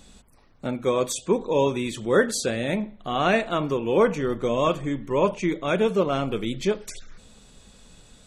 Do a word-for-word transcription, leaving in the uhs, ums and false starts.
And God spoke all these words, saying, I am the Lord your God, who brought you out of the land of Egypt.